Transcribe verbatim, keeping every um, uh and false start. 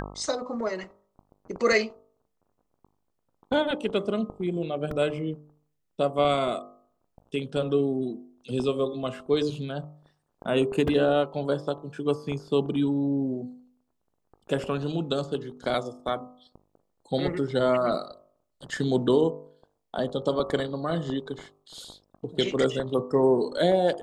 Sabe como é, né? E por aí. Cara, aqui tá tranquilo. Na verdade, tava tentando resolver algumas coisas, né? Aí eu queria conversar contigo assim sobre o questão de mudança de casa, sabe? Como tu Uhum. já te mudou, aí então eu tava querendo mais dicas. Porque, por Dicas. exemplo, eu tô. É,